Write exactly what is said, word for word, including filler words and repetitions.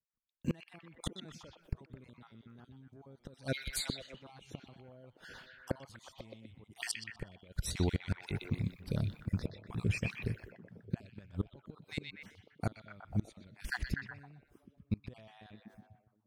Nekem különösebb problémám nem volt az előszárabásával, az is tény, hogy inkább akciójáték, mint a valós játék. Lehet benne lopakodni, viszonylag effektíven, de